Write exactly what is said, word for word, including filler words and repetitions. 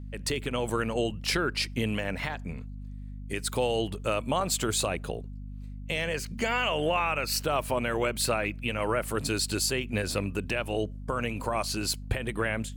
had taken over an old church in Manhattan. It's called uh, Monster Cycle. And it's got a lot of stuff on their website, you know, references to Satanism, the devil, burning crosses, pentagrams,